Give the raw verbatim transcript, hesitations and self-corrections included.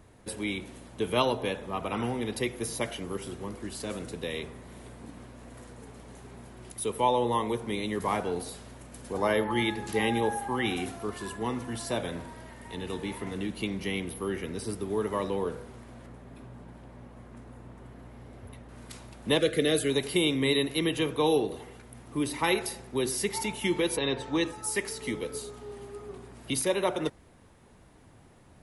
As we develop it, uh, but I'm only going to take this section, verses one through seven today. So follow along with me in your Bibles while I read Daniel three, verses one through seven, and it'll be from the New King James Version. This is the word of our Lord. Nebuchadnezzar the king made an image of gold, whose height was sixty cubits and its width six cubits. He set it up in the